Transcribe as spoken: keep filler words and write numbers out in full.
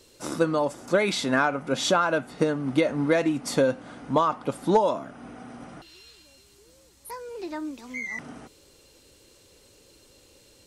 the illustration out of the shot of him getting ready to mop the floor.